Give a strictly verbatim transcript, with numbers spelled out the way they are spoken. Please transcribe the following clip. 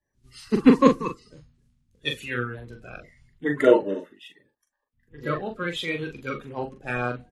If you're into that. Your goat will appreciate it. Your goat will appreciate it. The goat can hold the pad.